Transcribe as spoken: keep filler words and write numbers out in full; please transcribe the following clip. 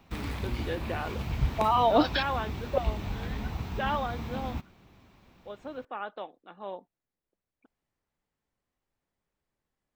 就直接加了。哇哦！然后加完之后，加完之后，我车子发动，然后